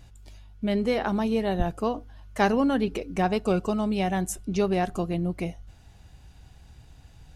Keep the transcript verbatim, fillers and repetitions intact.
Mende amaierarako karbonorik gabeko ekonomiarantz jo beharko genuke.